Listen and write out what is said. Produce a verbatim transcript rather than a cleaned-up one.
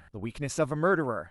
The weakness of a murderer.